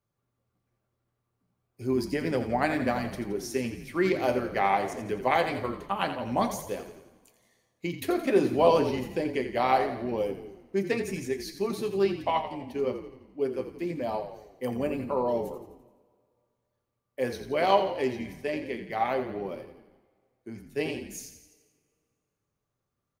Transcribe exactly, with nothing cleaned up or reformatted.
who was giving the wine and dine to was seeing three other guys and dividing her time amongst them. He took it as well as you think a guy would, who thinks he's exclusively talking to a, with a female and winning her over. As well as you think a guy would, who thinks